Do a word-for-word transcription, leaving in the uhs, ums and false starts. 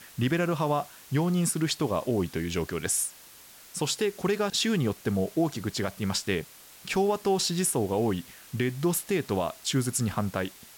リベラル派は容認する人が多いという状況です。そしてこれが州によっても大きく違っていまして、共和党支持層が多いレッドステートは中絶に反対、